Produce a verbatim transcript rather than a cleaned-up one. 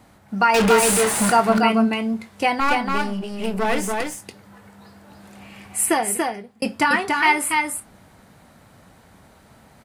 by this, by this government, government cannot, cannot be reversed. reversed. Sir, Sir, the time, time has, has